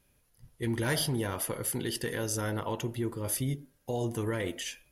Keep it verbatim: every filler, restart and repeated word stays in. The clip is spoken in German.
Im gleichen Jahr veröffentlichte er seine Autobiographie "All the Rage".